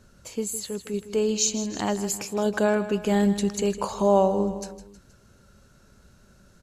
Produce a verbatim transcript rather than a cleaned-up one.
His reputation as a slugger began to take hold.